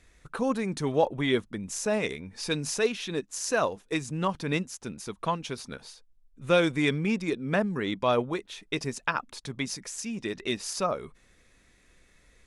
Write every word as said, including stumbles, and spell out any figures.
According to what we have been saying, sensation itself is not an instance of consciousness, though the immediate memory by which it is apt to be succeeded is so.